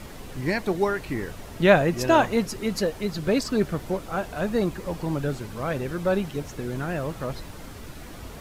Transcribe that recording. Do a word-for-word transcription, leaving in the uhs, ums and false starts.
You have to work here. Yeah, it's not. Know? It's it's a it's basically a perform. I, I think Oklahoma does it right. Everybody gets their N I L across